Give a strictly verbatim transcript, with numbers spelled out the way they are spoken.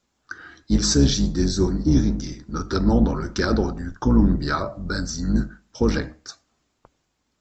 Il s'agit des zones irriguées, notamment dans le cadre du Columbia Basin Project.